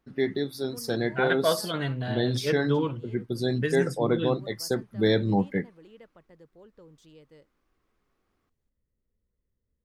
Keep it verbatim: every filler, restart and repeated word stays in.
Representatives and senators யாரை என்ன mentioned represented Oregon except where noted. வெளியிடப்பட்டது போல் தோன்றியது.